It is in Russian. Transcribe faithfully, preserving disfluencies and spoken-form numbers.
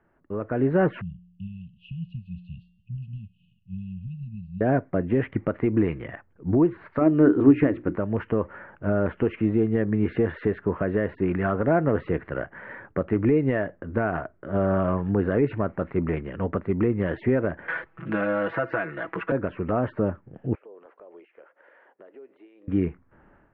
локализацию для поддержки потребления. Будет странно звучать, потому что э, с точки зрения Министерства сельского хозяйства или аграрного сектора, потребление, да, э, мы зависим от потребления, но потребление сфера э, социальная. Пускай государство, условно в кавычках, найдет деньги